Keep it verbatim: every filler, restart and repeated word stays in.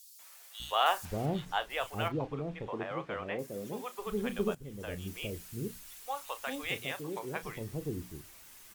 বাহ, আজি আপোনাৰ সকলো সহায়ৰ কাৰণে বহুত বহুত ধন্যবাদ মিষ্টাৰ স্মিথ। মই সঁচাকৈয়ে এয়া প্ৰশংসা কৰিছোঁ।